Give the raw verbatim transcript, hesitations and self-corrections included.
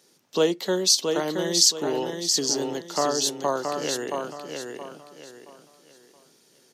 Blakehurst Primary School is in the Cars Park area.